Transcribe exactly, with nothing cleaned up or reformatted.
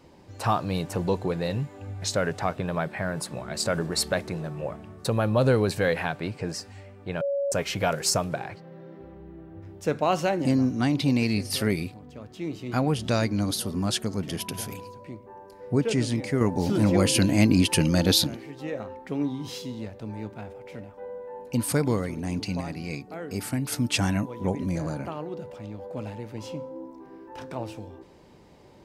taught me to look within. I started talking to my parents more. I started respecting them more. So my mother was very happy because, you know, it's like she got her son back. In nineteen eighty-three, I was diagnosed with muscular dystrophy, which is incurable in Western and Eastern medicine. In February nineteen ninety-eight, a friend from China wrote me a letter.